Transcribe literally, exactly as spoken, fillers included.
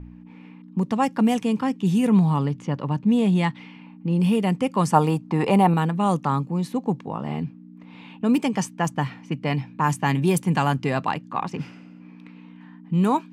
Mutta vaikka melkein kaikki hirmuhallitsijat ovat miehiä, niin heidän tekonsa liittyy enemmän valtaan kuin sukupuoleen. No mitenkäs tästä sitten päästään viestintäalan työpaikkaasi? No,